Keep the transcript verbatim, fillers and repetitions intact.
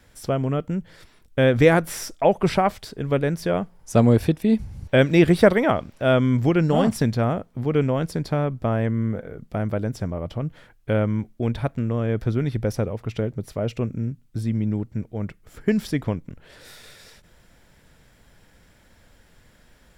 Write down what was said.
zwei Monaten. Äh, wer hat es auch geschafft in Valencia? Samuel Fitwi? Ähm, nee, Richard Ringer. Ähm, wurde neunzehnter Ah. Wurde neunzehnter beim, beim Valencia-Marathon ähm, und hat eine neue persönliche Bestzeit aufgestellt mit zwei Stunden, sieben Minuten und fünf Sekunden.